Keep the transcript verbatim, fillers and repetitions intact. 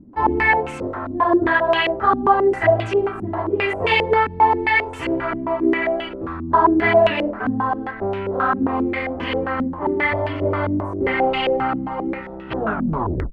America, America,